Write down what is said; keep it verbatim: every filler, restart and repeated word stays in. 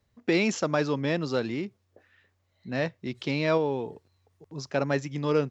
pensa mais ou menos ali, né? E quem é o, os caras mais ignorantes